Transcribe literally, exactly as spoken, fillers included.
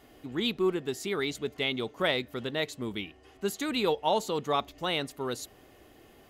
rebooted the series with Daniel Craig for the next movie. The studio also dropped plans for a